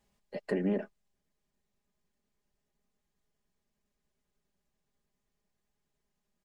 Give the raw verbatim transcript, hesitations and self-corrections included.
Escribir.